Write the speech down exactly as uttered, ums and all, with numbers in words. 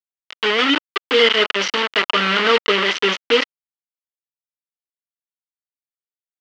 El alma le representa cuando no puede asistir.